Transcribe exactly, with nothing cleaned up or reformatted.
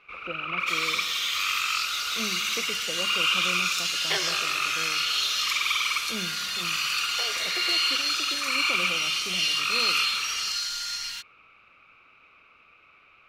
ではなく、うん、出てきたやつを食べましたって感じだったんだけど、うんうん、私は基本的に味噌の方が好きなんだけど、